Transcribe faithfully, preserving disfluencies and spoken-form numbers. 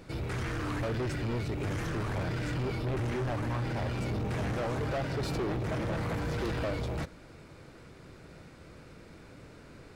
Or at least the music in three parts. Maybe you have more parts than you have. No, that's just two. You can have three parts.